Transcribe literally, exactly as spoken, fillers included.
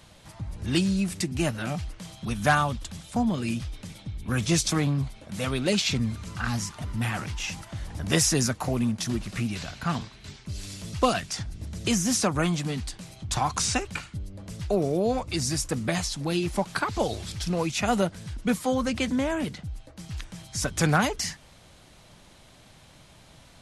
live together without formally registering their relation as a marriage. And this is according to Wikipedia dot com. But is this arrangement toxic? Or is this the best way for couples to know each other before they get married? So tonight,